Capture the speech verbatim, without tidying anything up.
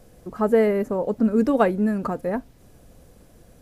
과제에서 어떤 의도가 있는 과제야?